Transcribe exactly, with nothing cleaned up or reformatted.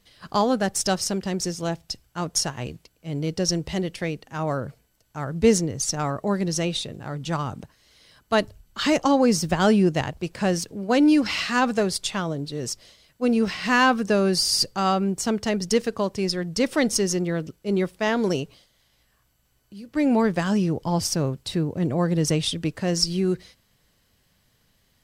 All of that stuff sometimes is left outside, and it doesn't penetrate our our business, our organization, our job. But I always value that, because when you have those challenges, when you have those um, sometimes difficulties or differences in your in your family, you bring more value also to an organization, because you